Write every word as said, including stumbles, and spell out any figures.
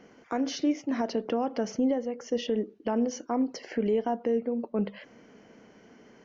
Anschließend hat er dort das Niedersächsische Landesamt für Lehrerbildung und